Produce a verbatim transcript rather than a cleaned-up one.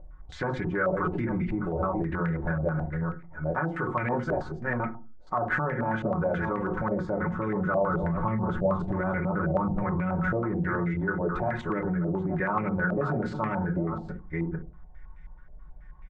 sent to jail for keeping people healthy during a pandemic. As for financial assistance, our current national debt is over twenty-seven trillion dollars, and Congress wants to add another one point nine trillion dollars during a year where tax revenue will be down, and there isn't a sign that the